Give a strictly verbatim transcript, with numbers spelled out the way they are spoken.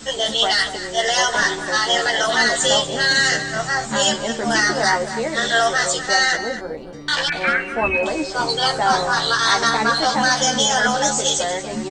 Um, in particular, I was very interested in drug delivery and formulation, so I decided to come to the university